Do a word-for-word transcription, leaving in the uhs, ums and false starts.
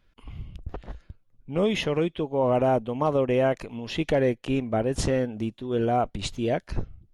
Noiz oroituko gara domadoreak musikarekin baretzen dituela piztiak?